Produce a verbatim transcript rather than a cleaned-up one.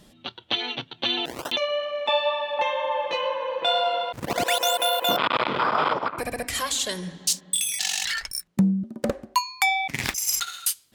Percussion.